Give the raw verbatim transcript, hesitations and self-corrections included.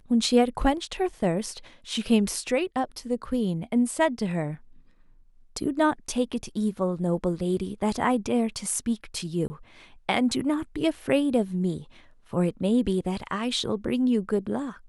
When she had quenched her thirst, she came straight up to the queen and said to her, "Do not take it evil, noble lady, that I dare to speak to you, and do not be afraid of me, for it may be that I shall bring you good luck."